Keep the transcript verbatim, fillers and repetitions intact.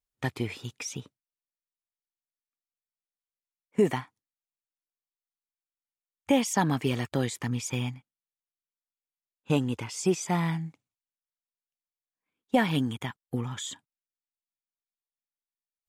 totta tyhjiksi. Hyvä. Tee sama vielä toistamiseen. Hengitä sisään ja hengitä ulos.